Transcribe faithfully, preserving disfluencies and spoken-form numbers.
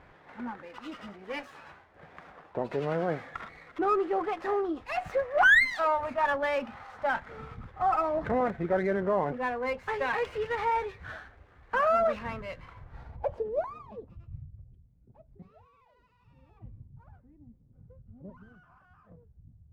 Come on, baby, you can do this. Don't get in my way. Mommy, go get Tony. It's right. Oh, we got a leg stuck. Uh-oh. Come on, you gotta get it going. We got a leg stuck. I, I see the head. Oh, behind it. It's right. It's right.